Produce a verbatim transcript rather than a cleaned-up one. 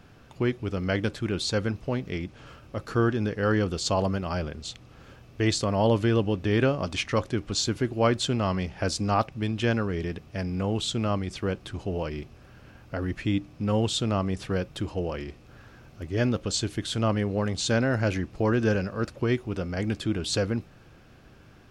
quake with a magnitude of seven point eight occurred in the area of the Solomon Islands. Based on all available data, a destructive Pacific-wide tsunami has not been generated and no tsunami threat to Hawaii. I repeat, no tsunami threat to Hawaii. Again, the Pacific Tsunami Warning Center has reported that an earthquake with a magnitude of seven